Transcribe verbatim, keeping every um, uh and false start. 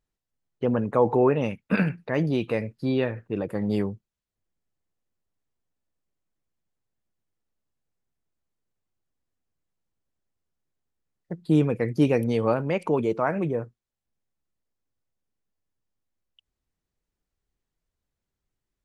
Cho mình câu cuối nè. Cái gì càng chia thì lại càng nhiều? Cách chia mà càng chia càng nhiều hả? Mét cô dạy toán bây giờ.